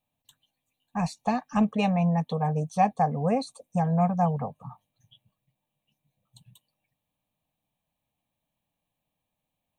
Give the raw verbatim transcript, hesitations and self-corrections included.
Està àmpliament naturalitzat a l'oest i al nord d'Europa.